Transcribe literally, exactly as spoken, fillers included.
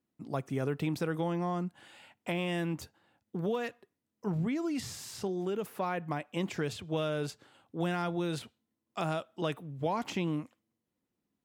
like the other teams that are going on. And what really solidified my interest was when I was uh, like watching